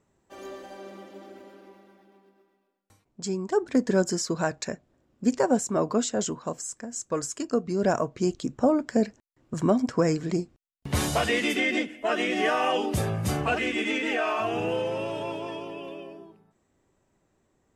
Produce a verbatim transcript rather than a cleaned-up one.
Dzień dobry, drodzy słuchacze. Wita Was Małgosia Żuchowska z Polskiego Biura Opieki Polker w Mount Waverly.